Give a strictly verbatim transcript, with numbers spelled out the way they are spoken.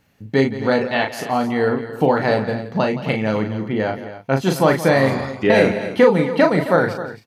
big red X on your forehead than playing Kano in U P F. That's just like saying, yeah. hey, kill me, kill me first.